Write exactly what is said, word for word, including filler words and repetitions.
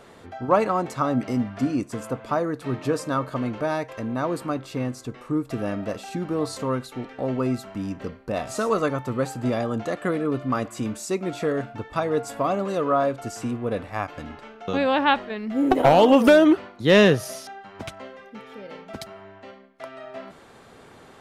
Right on time indeed, since the Pirates were just now coming back, and now is my chance to prove to them that Shoebill Storks will always be the best. So as I got the rest of the island decorated with my team's signature, the Pirates finally arrived to see what had happened. Wait, what happened? All of them? Yes.